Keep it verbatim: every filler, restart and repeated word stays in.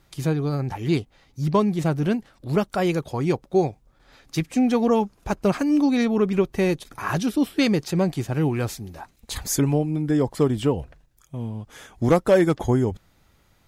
기사들과는 달리 이번 기사들은 우라카이가 거의 없고 집중적으로 팠던 한국일보를 비롯해 아주 소수의 매체만 기사를 올렸습니다. 참 쓸모없는데 역설이죠. 어, 우라카이가 거의 없